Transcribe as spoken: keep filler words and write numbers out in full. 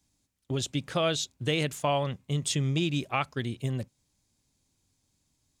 was because they had fallen into mediocrity in the